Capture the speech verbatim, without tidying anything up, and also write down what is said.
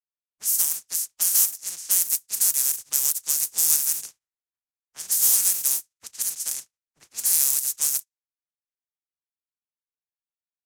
is allowed inside the inner ear by what's called the oval window. And this oval window puts it inside the inner ear, which is called the